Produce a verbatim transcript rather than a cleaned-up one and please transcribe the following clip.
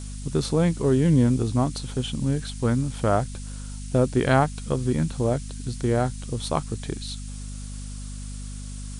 But this link or union does not sufficiently explain the fact that the act of the intellect is the act of Socrates.